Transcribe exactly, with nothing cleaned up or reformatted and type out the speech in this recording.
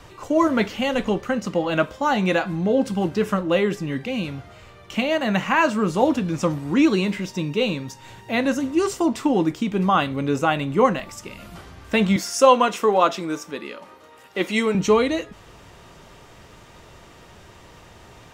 core mechanical principle and applying it at multiple different layers in your game can and has resulted in some really interesting games, and is a useful tool to keep in mind when designing your next game. Thank you so much for watching this video. If you enjoyed it,